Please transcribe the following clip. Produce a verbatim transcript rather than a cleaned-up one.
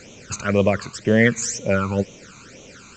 out of the box experience uh, of all